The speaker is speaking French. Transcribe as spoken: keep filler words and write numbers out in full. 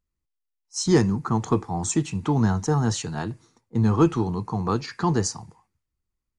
Sihanouk entreprend ensuite une tournée internationale et ne retourne au Cambodge qu'en décembre.